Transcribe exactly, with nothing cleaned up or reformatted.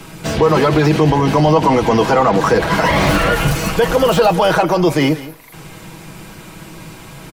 Bueno, yo al principio un poco incómodo con que condujera una mujer. ¿Ves cómo no se la puede dejar conducir?